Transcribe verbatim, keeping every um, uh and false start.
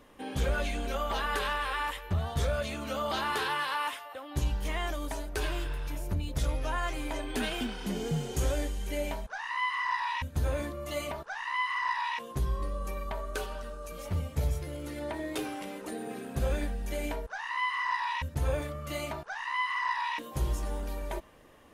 Girl, you know I, girl, you know I don't need candles and cake, just need your body to make the birthday, birthday. Birthday, birthday.